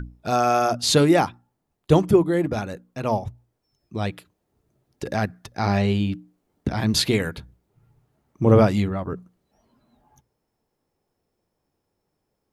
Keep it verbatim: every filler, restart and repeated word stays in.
Uh, so yeah, don't feel great about it at all. Like, I, I, I'm scared. What about you, Robert?